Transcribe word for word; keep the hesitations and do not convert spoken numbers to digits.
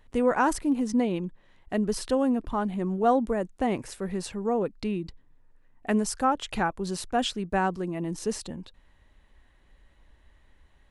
They were asking his name and bestowing upon him well-bred thanks for his heroic deed, and the Scotch cap was especially babbling and insistent.